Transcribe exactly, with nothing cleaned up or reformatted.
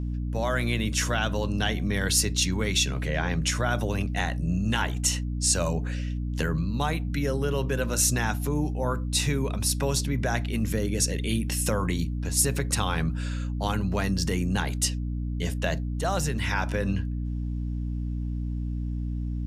barring any travel nightmare situation. Okay, I am traveling at night, so there might be a little bit of a snafu or two. I'm supposed to be back in Vegas at eight thirty Pacific time on Wednesday night. If that doesn't happen,